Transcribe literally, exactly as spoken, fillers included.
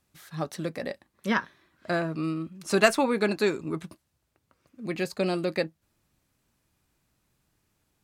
how to look at it. Yeah. Um, so that's what we're going to do. We're, we're just going to look at